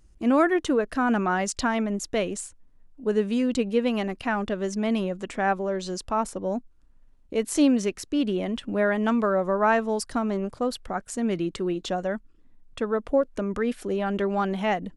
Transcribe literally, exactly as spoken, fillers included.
In order to economize time and space, with a view to giving an account of as many of the travelers as possible, it seems expedient, where a number of arrivals come in close proximity to each other, to report them briefly under one head.